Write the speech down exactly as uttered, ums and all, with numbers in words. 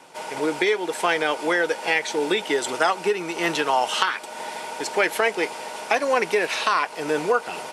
And we'll be able to find out where the actual leak is without getting the engine all hot. Because quite frankly, I don't want to get it hot and then work on it.